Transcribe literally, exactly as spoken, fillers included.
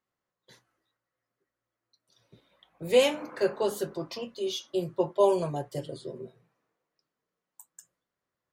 Vem, kako se počutiš, in popolnoma te razumem.